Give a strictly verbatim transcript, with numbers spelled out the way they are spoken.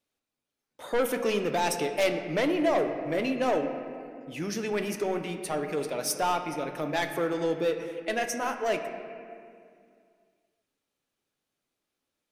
perfectly in the basket. And many know, many know, usually when he's going deep, Tyreek Hill's got to stop. He's got to come back for it a little bit. And that's not like,